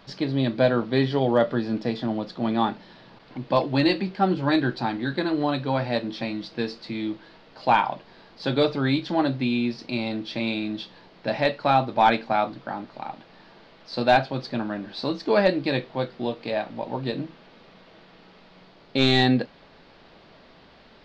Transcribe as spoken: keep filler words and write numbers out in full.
This gives me a better visual representation on what's going on. But when it becomes render time, you're going to want to go ahead and change this to cloud. So go through each one of these and change the head cloud, the body cloud, and the ground cloud. So that's what's going to render. So let's go ahead and get a quick look at what we're getting. And